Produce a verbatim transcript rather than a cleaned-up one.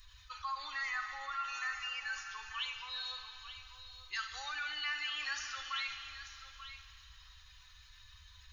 يقول الذين استضعفوا